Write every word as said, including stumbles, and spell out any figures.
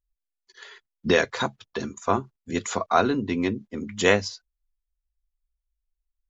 Der Cup-Dämpfer wird vor allen Dingen im Jazz